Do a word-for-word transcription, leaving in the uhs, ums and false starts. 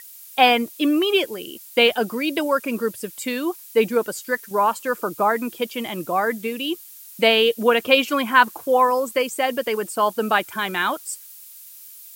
And immediately, they agreed to work in groups of two. They drew up a strict roster for garden, kitchen, and guard duty. They would occasionally have quarrels, they said, but they would solve them by timeouts.